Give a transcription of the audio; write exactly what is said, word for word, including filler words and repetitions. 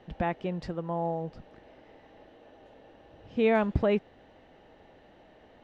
back into the mold. Here I'm placing